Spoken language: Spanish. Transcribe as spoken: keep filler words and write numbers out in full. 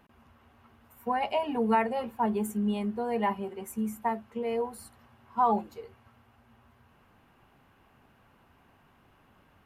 Fue el lugar del fallecimiento del ajedrecista Klaus Hohn.